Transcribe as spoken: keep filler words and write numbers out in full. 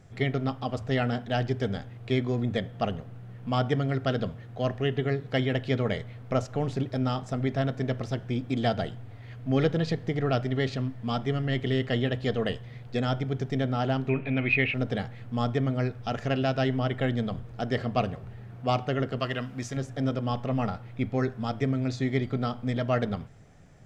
കേണ്ടുന്ന അവസ്ഥയാണ് രാജ്യത്തെന്ന് കെ ഗോവിന്ദൻ പറഞ്ഞു. മാധ്യമങ്ങൾ പലതും കോർപ്പറേറ്റുകൾ കൈയടക്കിയതോടെ പ്രസ് കൗൺസിൽ എന്ന സംവിധാനത്തിൻ്റെ പ്രസക്തി ഇല്ലാതായി. മൂലധന ശക്തികളുടെ അധിനിവേശം മാധ്യമ മേഖലയെ കൈയടക്കിയതോടെ ജനാധിപത്യത്തിൻ്റെ നാലാം തൂൺ എന്ന വിശേഷണത്തിന് മാധ്യമങ്ങൾ അർഹരല്ലാതായി മാറിക്കഴിഞ്ഞെന്നും അദ്ദേഹം പറഞ്ഞു. വാർത്തകൾക്ക് പകരം ബിസിനസ് എന്നത് മാത്രമാണ് ഇപ്പോൾ മാധ്യമങ്ങൾ സ്വീകരിക്കുന്ന നിലപാടെന്നും